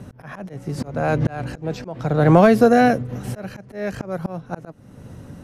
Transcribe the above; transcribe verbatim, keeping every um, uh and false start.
احد عزیزاده در خدمت شما قرار داریم. آقای زاده، سرخط خبرها از